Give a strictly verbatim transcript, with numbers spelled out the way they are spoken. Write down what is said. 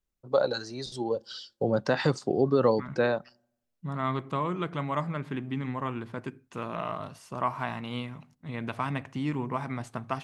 بقى لذيذ و... ومتاحف وأوبرا وبتاع. ما انا كنت اقول لك لما رحنا الفلبين المره اللي فاتت، آه، الصراحه يعني ايه، هي دفعنا كتير والواحد ما استمتعش